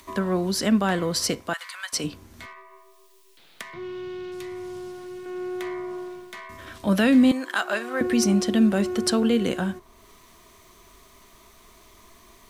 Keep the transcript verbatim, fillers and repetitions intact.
The rules and bylaws set by the committee. Although men are overrepresented in both the Taulelea